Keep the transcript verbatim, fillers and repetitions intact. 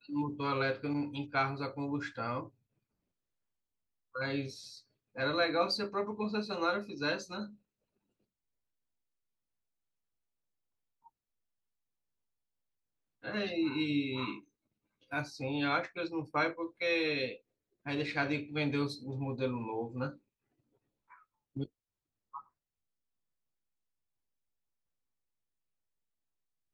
motor elétrico em carros a combustão, mas era legal se a própria concessionária fizesse, né? É, e, e, assim, eu acho que eles não fazem porque vai deixar de vender os, os modelos novos, né?